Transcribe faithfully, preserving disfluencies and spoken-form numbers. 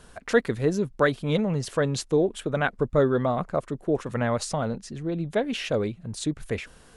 A trick of his of breaking in on his friend's thoughts with an apropos remark after a quarter of an hour's silence is really very showy and superficial.